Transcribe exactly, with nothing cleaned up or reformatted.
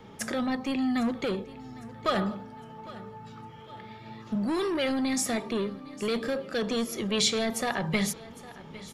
क्रमातील नव्हते, पण गुण मिळवण्यासाठी लेखक कधीच विषयाचा अभ्यास